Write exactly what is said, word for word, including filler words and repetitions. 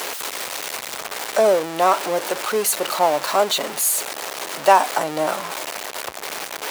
Oh, not what the priest would call a conscience. That I know.